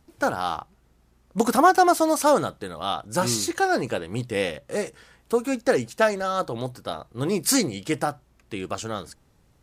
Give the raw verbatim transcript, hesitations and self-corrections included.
たら僕たまたまそのサウナっていうのは雑誌か何かで見て、うん、え東京行ったら行きたいなと思ってたのについに行けたっていう場所なんです。